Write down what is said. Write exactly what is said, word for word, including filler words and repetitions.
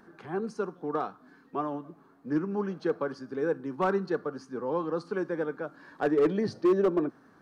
cancer కూడా మనం నిర్మూలించే పరిస్థితి లేదా నివారించే పరిస్థితి, రోగగ్రస్తులైతే కనుక అది ఎర్లీ స్టేజ్లో మనం